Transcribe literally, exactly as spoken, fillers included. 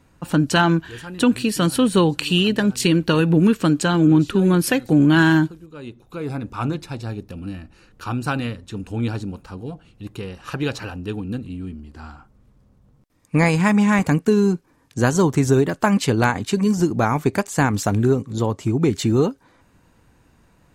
phần trăm, trong khi sản xuất dầu khí đang chiếm tới bốn mươi phần trăm nguồn thu ngân sách của Nga. 국가의 한 반을 차지하기 때문에 감산에 지금 동의하지 못하고 이렇게 합의가 잘 안 되고 있는 이유입니다. Ngày hai mươi hai tháng tư, giá dầu thế giới đã tăng trở lại trước những dự báo về cắt giảm sản lượng do thiếu bể chứa.